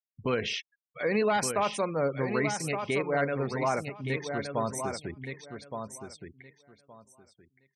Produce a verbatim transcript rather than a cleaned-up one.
Bush. Any last Bush. thoughts on the, the racing at Gateway? I know there's a lot of mixed response this week. Mixed response this week. Mixed response this week.